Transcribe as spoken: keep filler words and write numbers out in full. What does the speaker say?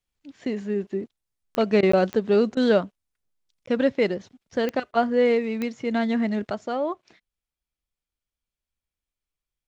Sí, sí, sí. Ok, va, te pregunto yo. ¿Qué prefieres? ¿Ser capaz de vivir cien años en el pasado